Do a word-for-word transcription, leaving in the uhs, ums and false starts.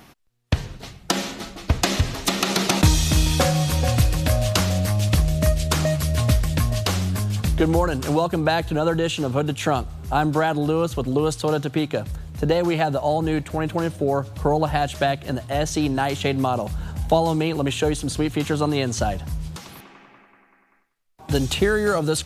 Good morning and welcome back to another edition of Hood to Trunk. I'm Brad Lewis with Lewis Toyota Topeka. Today we have the all-new twenty twenty-four Corolla hatchback in the S E Nightshade model. Follow me, let me show you some sweet features on the inside. The interior of this